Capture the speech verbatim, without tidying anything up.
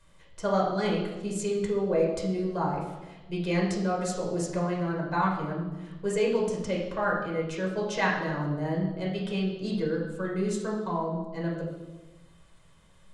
till at length he seemed to awake to new life, began to notice what was going on about him, was able to take part in a cheerful chat now and then, and became eager for news from home and of the